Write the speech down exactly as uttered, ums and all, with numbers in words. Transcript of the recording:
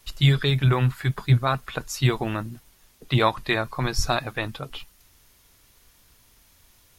Die Regelung für Privatplatzierungen, die auch der Kommissar erwähnt hat.